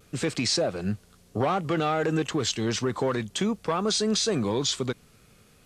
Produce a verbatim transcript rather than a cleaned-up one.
fifty-seven, Rod Bernard and the Twisters recorded two promising singles for the